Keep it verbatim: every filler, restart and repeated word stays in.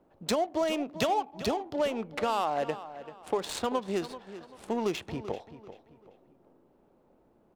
Don't blame, don't, don't blame God for some of his foolish people.